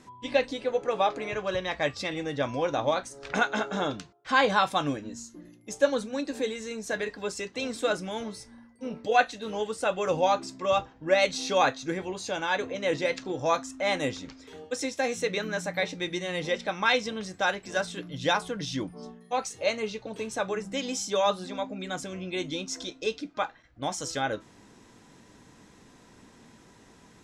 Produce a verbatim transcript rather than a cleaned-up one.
Fica aqui que eu vou provar. Primeiro eu vou ler minha cartinha linda de amor da Rox. Hi, Rafa Nunes. Estamos muito felizes em saber que você tem em suas mãos um pote do novo sabor Rox Pro Red Shot, do revolucionário energético Rox Energy. Você está recebendo nessa caixa a bebida energética mais inusitada que já surgiu. Rox Energy contém sabores deliciosos e uma combinação de ingredientes que equipa... Nossa senhora...